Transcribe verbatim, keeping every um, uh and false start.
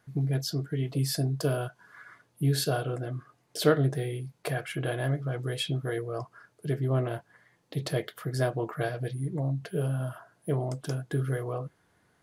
you can get some pretty decent uh, use out of them. Certainly they capture dynamic vibration very well, but if you want to detect, for example, gravity, it won't, uh, it won't uh, do very well.